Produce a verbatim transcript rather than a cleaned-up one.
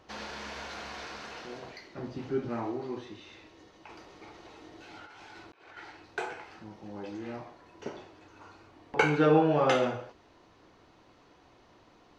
Un petit peu de vin rouge aussi. Donc on va dire. Nous avons euh,